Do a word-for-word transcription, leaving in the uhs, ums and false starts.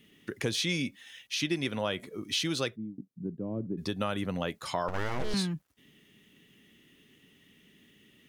because she she didn't even like she was like the dog that did not even like car rides. Mm.